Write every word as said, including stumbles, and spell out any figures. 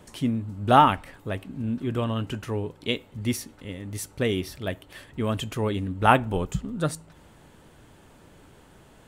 skin black, like you don't want to draw it, this uh, this place, like you want to draw in blackboard, just